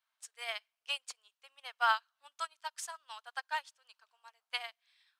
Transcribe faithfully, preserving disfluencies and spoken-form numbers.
で現地に行ってみれば本当にたくさんの温かい人に囲まれて